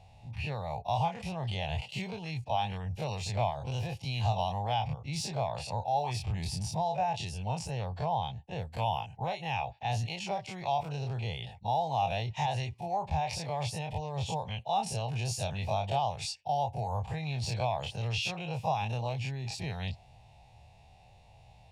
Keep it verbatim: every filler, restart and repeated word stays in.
Puro, a one hundred percent organic Cuban leaf binder and filler cigar with a fifteen Habano wrapper. These cigars are always produced in small batches, and once they are gone, they're gone. Right now, as an introductory offer to the brigade, Malnave has a four-pack cigar sampler assortment on sale for just seventy-five dollars. All four are premium cigars that are sure to define the luxury experience